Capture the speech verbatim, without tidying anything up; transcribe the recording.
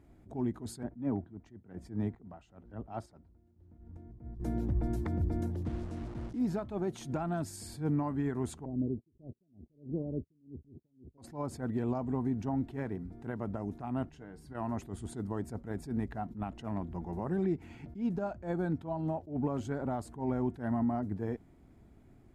ukoliko se ne uključi predsjednik Bašar el-Asad. I zato već danas novi rusko-američki sastanak. Razgovarat će ministri spoljnih poslova Sergej Lavrov i John Kerry. Treba da utanače sve ono što su se dvojica predsjednika načelno dogovorili i da eventualno ublaže raskole u temama gde